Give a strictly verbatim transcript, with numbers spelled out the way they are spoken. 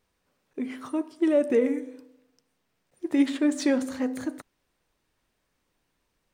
Je crois qu'il a des, des chaussures très très